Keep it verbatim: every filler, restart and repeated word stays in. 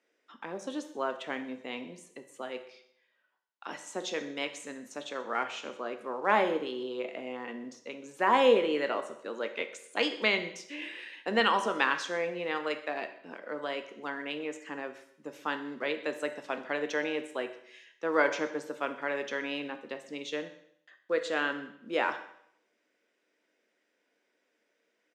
I also just love trying new things. It's like uh, such a mix and such a rush of like variety and anxiety that also feels like excitement. And then also mastering, you know, like that, or like learning is kind of the fun, right? That's like the fun part of the journey. It's like the road trip is the fun part of the journey, not the destination. Which, um, yeah,